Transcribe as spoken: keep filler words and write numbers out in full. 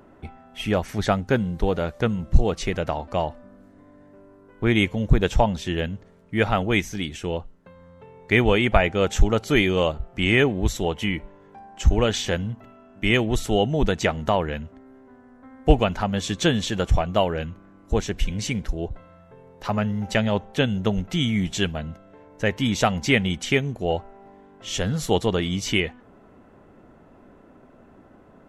需要付上更多的、更迫切的祷告。卫理公会的创始人约翰·卫斯理说：“给我一百个除了罪恶别无所惧，除了神别无所慕的讲道人，不管他们是正式的传道人或是平信徒，他们将要震动地狱之门，在地上建立天国。神所做的一切